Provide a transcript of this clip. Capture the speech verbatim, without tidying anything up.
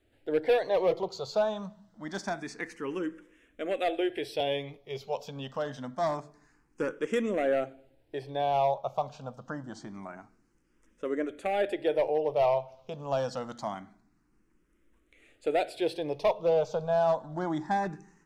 The recurrent network looks the same. We just have this extra loop. And what that loop is saying is what's in the equation above, that the hidden layer is now a function of the previous hidden layer. So we're going to tie together all of our hidden layers over time. So that's just in the top there. So now where we had